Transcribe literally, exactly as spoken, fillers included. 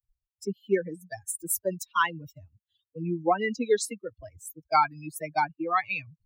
to hear his best, to spend time with him. When you run into your secret place with God and you say, God, here I am,